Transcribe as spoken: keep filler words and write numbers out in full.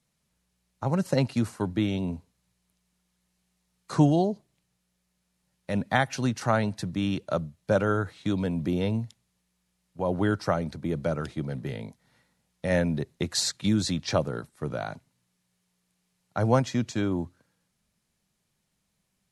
I want to thank you for being cool and actually trying to be a better human being while we're trying to be a better human being, and excuse each other for that. I want you to